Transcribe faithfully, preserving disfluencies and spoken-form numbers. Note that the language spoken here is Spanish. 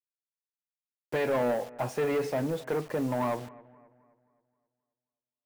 Pero hace diez años creo que no,